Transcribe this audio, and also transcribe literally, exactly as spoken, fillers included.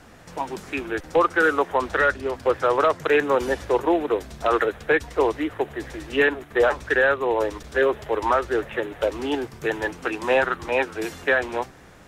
combustibles, porque de lo contrario pues habrá freno en estos rubros. Al respecto dijo que si bien se han creado empleos por más de ochenta mil en el primer mes de este año,